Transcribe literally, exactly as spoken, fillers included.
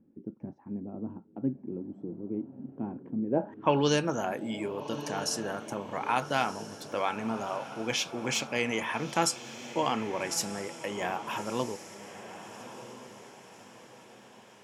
dadkaas xanibaadaha adag lagu soo rogay qaar kamid ah howlwadeennada iyo dadka sida tabarucaada ama mutadawacnimada uga uga shaqeynaya xaruntaas oo aan waraysanay ayaa hadalladu